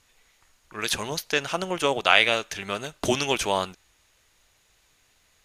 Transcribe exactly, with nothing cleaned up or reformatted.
원래 젊었을 때는 하는 걸 좋아하고 나이가 들면은 보는 걸 좋아하는데